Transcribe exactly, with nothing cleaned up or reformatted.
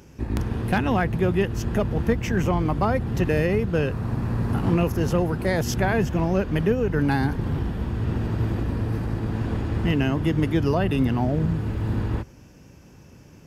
Kind of like to go get a couple of pictures on my bike today, but I don't know if this overcast sky is going to let me do it or not. You know, give me good lighting and all.